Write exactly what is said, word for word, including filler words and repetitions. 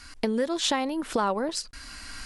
and little shining flowers.